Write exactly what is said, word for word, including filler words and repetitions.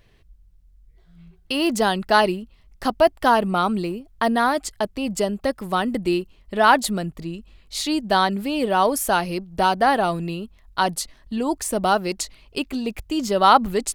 ਇਹ ਜਾਣਕਾਰੀ ਖਪਤਕਾਰ ਮਾਮਲੇ, ਅਨਾਜ ਅਤੇ ਜਨਤਕ ਵੰਡ ਦੇ ਰਾਜ ਮੰਤਰੀ ਸ਼੍ਰੀ ਦਾਨਵੇ ਰਾਓਸਾਹੇਬ ਦਾਦਾਰਾਓ ਨੇ ਅੱਜ ਲੋਕ ਸਭਾ ਵਿੱਚ ਇੱਕ ਲਿਖਤੀ ਜਵਾਬ ਵਿੱਚ ਦਿੱਤੀ।